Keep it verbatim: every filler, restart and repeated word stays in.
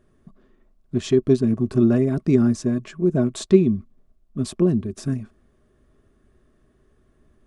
The ship is able to lay at the ice edge without steam, a splendid save.